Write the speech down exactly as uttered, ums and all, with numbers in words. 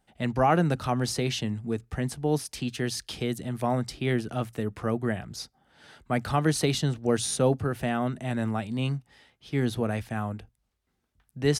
and broaden the conversation with principals, teachers, kids, and volunteers of their programs. My conversations were so profound and enlightening. Here's what I found. This